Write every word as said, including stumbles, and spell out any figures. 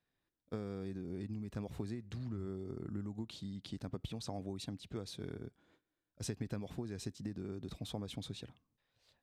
euh, et, de, et de nous métamorphoser, d'où le, le logo qui, qui est un papillon. Ça renvoie aussi un petit peu à, ce, à cette métamorphose et à cette idée de, de transformation sociale.